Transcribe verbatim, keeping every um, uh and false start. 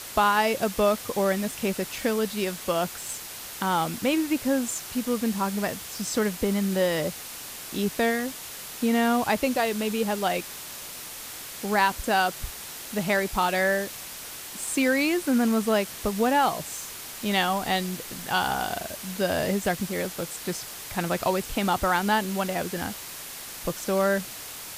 buy a book, or in this case, a trilogy of books. Um, maybe because people have been talking about it, it's just sort of been in the ether, you know? I think I maybe had like wrapped up the Harry Potter series and then was like, but what else? You know, and uh, the His Dark Materials books just kind of like always came up around that. And one day I was in a bookstore